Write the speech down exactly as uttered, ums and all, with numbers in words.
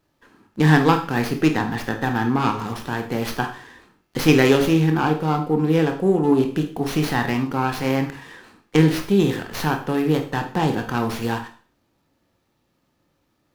Ja hän lakkaisi pitämästä tämän maalaustaiteesta, sillä jo siihen aikaan, kun vielä kuului pikku sisärenkaaseen, Elstir saattoi viettää päiväkausia